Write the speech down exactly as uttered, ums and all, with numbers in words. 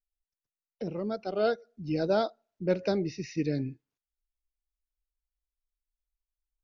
Erromatarrak jada bertan bizi ziren.